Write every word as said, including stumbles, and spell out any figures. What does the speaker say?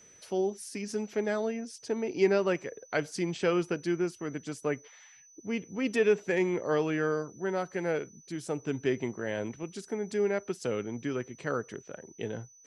full season finales to me. You know, like I've seen shows that do this where they're just like, we we did a thing earlier, we're not gonna do something big and grand, we're just gonna do an episode and do like a character thing, you know.